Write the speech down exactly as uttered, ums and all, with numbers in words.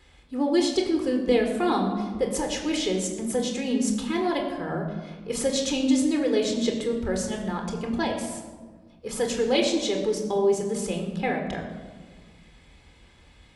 You will wish to conclude therefrom that such wishes and such dreams cannot occur if such changes in the relationship to a person have not taken place, if such relationship was always of the same character.